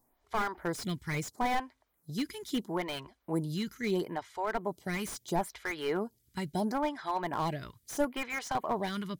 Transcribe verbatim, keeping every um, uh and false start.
Farm Personal Price Plan? You can keep winning when you create an affordable price just for you by bundling home and auto. So give yourself a round of applause.